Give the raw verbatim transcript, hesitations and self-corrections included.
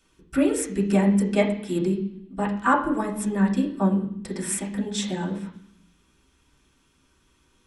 Prince began to get giddy, but up went Snotty on to the second shelf.